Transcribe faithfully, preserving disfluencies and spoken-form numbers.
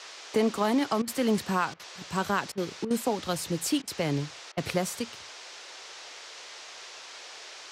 Den grønne omstillingsparathed udfordres med ti spande af plastik.